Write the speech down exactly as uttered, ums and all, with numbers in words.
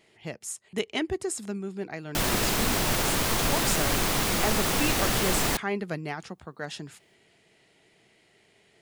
hips. The impetus of the movement I learned torso, and the feet are just kind of a natural progression.